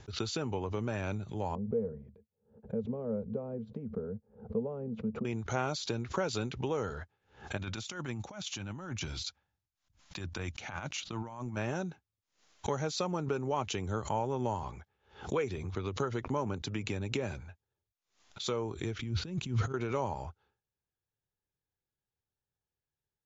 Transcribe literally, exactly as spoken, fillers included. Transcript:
It's a symbol of a man long buried. As Mara dives deeper, the lines between past and present blur, and a disturbing question emerges. Did they catch the wrong man? Or has someone been watching her all along, waiting for the perfect moment to begin again? So if you think you've heard it all,